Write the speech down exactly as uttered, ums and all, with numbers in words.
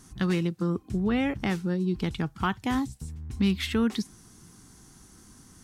Available wherever you get your podcasts. Make sure to